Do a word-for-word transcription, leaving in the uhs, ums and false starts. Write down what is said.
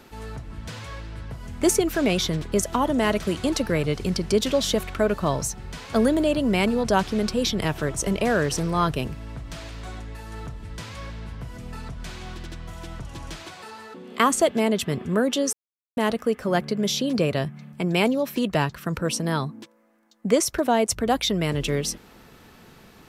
This information is automatically integrated into digital shift protocols, eliminating manual documentation efforts and errors in logging. Asset management merges automatically collected machine data and manual feedback from personnel. This provides production managers